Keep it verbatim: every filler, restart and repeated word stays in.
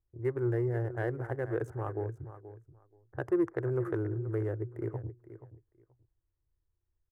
جيب اللي هي أقل حاجة باسم عجوز. هتلاقيه بيتكلم له في المية بكتير.